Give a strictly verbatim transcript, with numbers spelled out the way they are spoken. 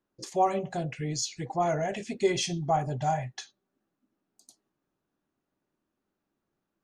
with foreign countries require ratification by the Diet.